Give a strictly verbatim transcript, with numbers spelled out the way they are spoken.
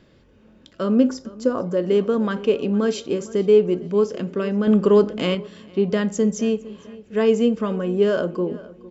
A mixed picture of the labour market emerged yesterday with both employment growth and redundancies rising from a year ago.